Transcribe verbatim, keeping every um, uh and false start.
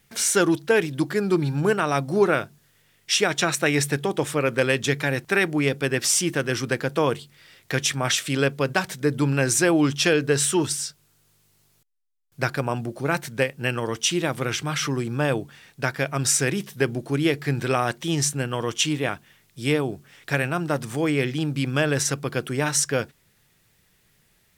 sărutări ducându-mi mâna la gură. Și aceasta este tot o fără de lege care trebuie pedepsită de judecători, căci m-aș fi lepădat de Dumnezeul cel de sus. Dacă m-am bucurat de nenorocirea vrăjmașului meu, dacă am sărit de bucurie când l-a atins nenorocirea, eu, care n-am dat voie limbii mele să păcătuiască,